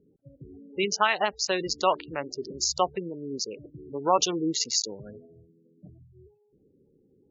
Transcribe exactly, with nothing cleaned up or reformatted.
The entire episode is documented in Stopping the Music, the Roger Lucey story.